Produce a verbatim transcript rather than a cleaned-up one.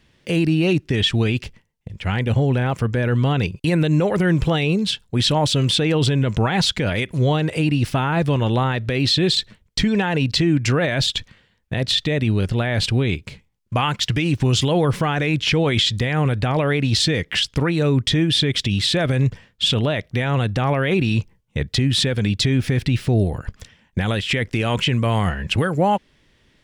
eighty-eight this week, and trying to hold out for better money. In the Northern Plains, we saw some sales in Nebraska at one eighty-five on a live basis, two ninety-two dressed. That's steady with last week. Boxed beef was lower Friday. Choice down one dollar eighty-six, three oh two sixty-seven. Select down one dollar eighty at two seventy-two fifty-four. Now let's check the auction barns. We're walking.